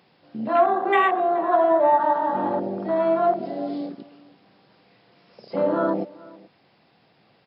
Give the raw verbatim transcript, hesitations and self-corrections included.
No matter what I say or do, still